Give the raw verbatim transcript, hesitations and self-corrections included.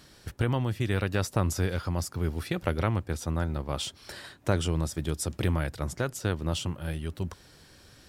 В прямом эфире радиостанции «Эхо Москвы» в Уфе программа «Персонально ваш». Также у нас ведется прямая трансляция в нашем YouTube